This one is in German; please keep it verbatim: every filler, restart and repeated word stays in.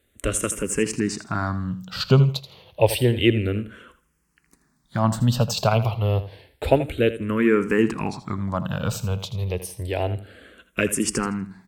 dass das tatsächlich ähm, stimmt auf vielen Ebenen. Ja, und für mich hat sich da einfach eine komplett neue Welt auch irgendwann eröffnet in den letzten Jahren, als ich dann